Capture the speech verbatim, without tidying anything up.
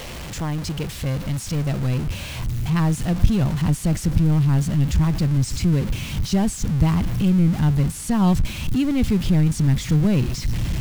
trying to get fit and stay that way has appeal, has sex appeal, has an attractiveness to it. Just that in and of itself, even if you're carrying some extra weight.